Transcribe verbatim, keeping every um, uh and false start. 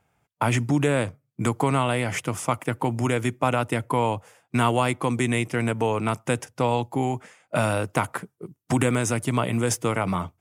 až bude dokonalej, až to fakt jako bude vypadat jako na Y Combinator nebo na TED Talku, tak půjdeme za těma investorama.